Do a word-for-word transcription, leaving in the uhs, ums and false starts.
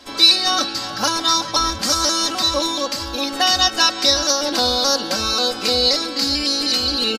इंदर जा प्यार लगे